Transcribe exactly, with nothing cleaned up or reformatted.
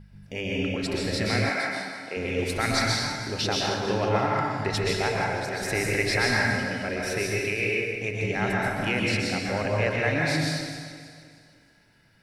En cuestión de semanas, eh, Lufthansa los ha vuelto a despegar desde hace tres años. Me parece que Etihad también, Singapore Airlines